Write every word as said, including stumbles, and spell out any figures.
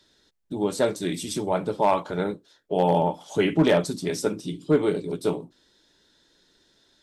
如果这样子继续玩的话，可能我毁不了自己的身体，会不会有这种